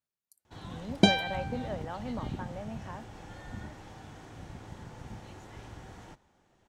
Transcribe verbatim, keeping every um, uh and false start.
เกิดอะไรขึ้นเอ่ยเล่าให้หมอฟังได้ไหมคะ